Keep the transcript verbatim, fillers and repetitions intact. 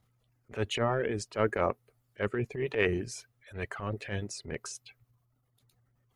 The jar is dug up every three days and the contents mixed.